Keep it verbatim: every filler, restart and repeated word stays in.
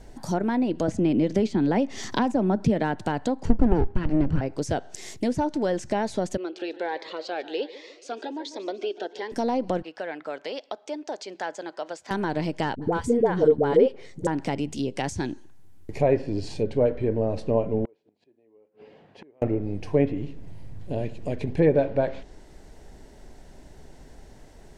घरमा नै बस्ने निर्देशनलाई आज मध्यरातबाट खुकुलो पारिने भएको छ। न्यू साउथ वेल्सका स्वास्थ्य मन्त्री ब्राड हजार्डले संक्रमण सम्बन्धी तथ्याङ्कलाई वर्गीकरण गर्दै अत्यन्त चिन्ताजनक अवस्थामा रहेका बासिन्दाहरूबारे जानकारी दिएका छन्। Cases uh, to eight p m last night in Western Sydney were two hundred twenty. Uh, I compare that back